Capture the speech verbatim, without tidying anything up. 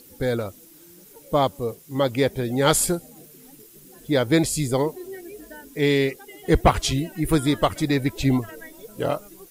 s'appelle Pape Maguette Niasse, qui a vingt-six ans, et est parti. Il faisait partie des victimes. Yeah.